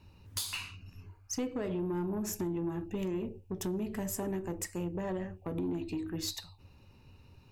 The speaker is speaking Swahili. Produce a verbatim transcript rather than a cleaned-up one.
Siku ya Jumamosi na Jumapili hutumika sana katika ibada kwa dini ya Kikristo.